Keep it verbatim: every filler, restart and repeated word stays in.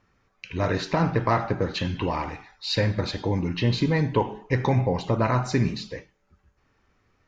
La restante parte percentuale, sempre secondo il censimento, è composta da razze miste.